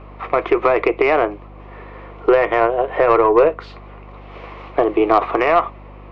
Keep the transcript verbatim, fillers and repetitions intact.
once you break it down and learn how, how it all works. That'll be enough for now.